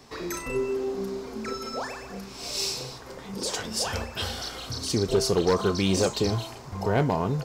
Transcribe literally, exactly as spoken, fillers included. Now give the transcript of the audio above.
Let's try this out. See what this little worker bee is up to. Grab on.